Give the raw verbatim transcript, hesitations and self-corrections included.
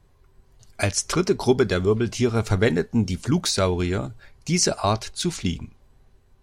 Als dritte Gruppe der Wirbeltiere verwendeten die Flugsaurier diese Art zu fliegen.